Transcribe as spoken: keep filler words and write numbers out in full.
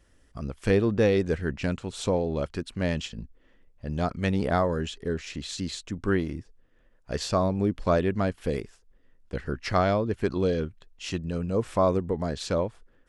On the fatal day that her gentle soul left its mansion, and not many hours ere she ceased to breathe, I solemnly plighted my faith that her child, if it lived, should know no father but myself,